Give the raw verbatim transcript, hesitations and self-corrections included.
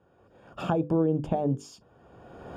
hyper intense